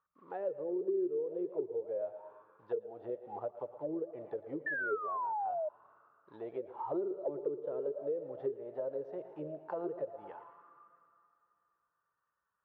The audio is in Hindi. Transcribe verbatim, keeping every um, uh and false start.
मैं रोने रोने को हो गया जब मुझे एक महत्वपूर्ण इंटरव्यू के लिए जाना था, लेकिन हर ऑटो चालक ने मुझे ले जाने से इनकार कर दिया।